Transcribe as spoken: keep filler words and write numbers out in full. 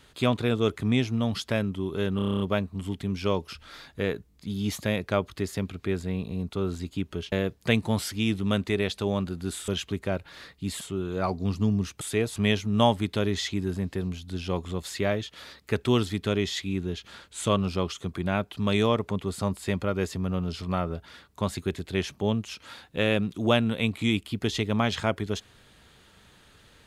que é um treinador que, mesmo não estando uh, no banco nos últimos jogos, uh, e isso tem, acaba por ter sempre peso em, em todas as equipas, uh, tem conseguido manter esta onda de se explicar isso, uh, alguns números de processo mesmo, nove vitórias seguidas em termos de jogos oficiais, catorze vitórias seguidas só nos jogos de campeonato, maior pontuação de sempre à décima nona jornada com cinquenta e três pontos, uh, o ano em que a equipa chega mais rápido aos